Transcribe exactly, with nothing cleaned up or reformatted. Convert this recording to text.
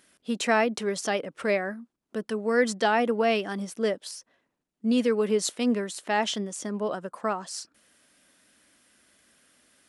He tried to recite a prayer, but the words died away on his lips. Neither would his fingers fashion the symbol of a cross.